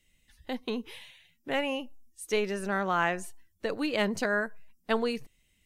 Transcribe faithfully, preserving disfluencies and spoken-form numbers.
many, many stages in our lives that we enter and we